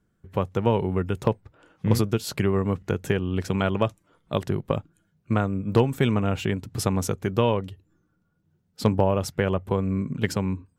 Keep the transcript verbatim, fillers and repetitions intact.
på att det var over the top. Mm. Och så skruvar de upp det till liksom elva alltihopa. Men de filmerna är ju inte på samma sätt idag som bara spelar på en liksom